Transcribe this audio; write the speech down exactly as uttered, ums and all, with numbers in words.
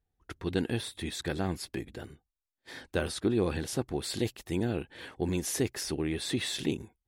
på den östtyska landsbygden. Där skulle jag hälsa på släktingar och min sexårige syssling